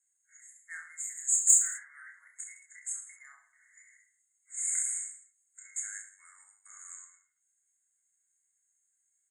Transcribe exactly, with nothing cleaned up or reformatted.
Yeah, we should just start over and like, can you pick something out? Okay, well, um...